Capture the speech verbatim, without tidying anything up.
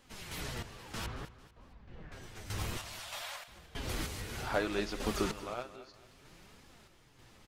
Raio laser por todos os lados.